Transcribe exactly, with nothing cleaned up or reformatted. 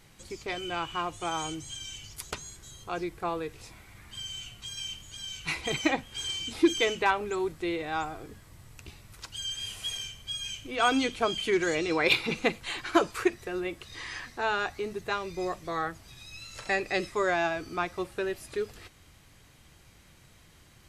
You can uh, have, um, how do you call it? You can download the uh, on your computer anyway. I'll put the link uh, in the down bar, and and for uh, Michael Phillips too.